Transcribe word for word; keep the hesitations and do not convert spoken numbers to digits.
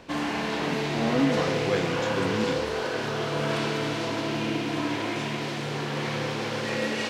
On my way to the meeting.